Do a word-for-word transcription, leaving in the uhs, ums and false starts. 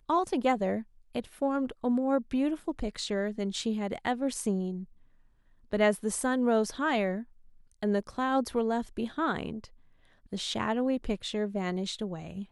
Altogether, it formed a more beautiful picture than she had ever seen. But as the sun rose higher, and the clouds were left behind, the shadowy picture vanished away.